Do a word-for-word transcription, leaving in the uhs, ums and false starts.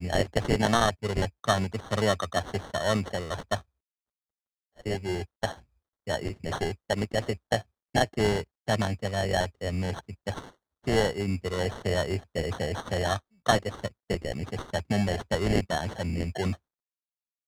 Ja että siinä naapurille kaanitussa ruokakassissa on sellaista hyvyyttä ja ihmisyyttä, mikä sitten näkyy tämän kevään jälkeen myös sitten työympyröissä ja yhteisöissä ja kaikessa tekemisessä. Mun mielestä ylipäänsä niin kun